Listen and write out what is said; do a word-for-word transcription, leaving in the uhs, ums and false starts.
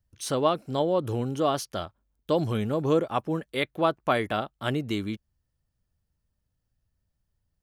उत्सवाक नवो धोंड जो आसता, तो म्हयनोभर आपूण एकवात पाळटा आनी देवी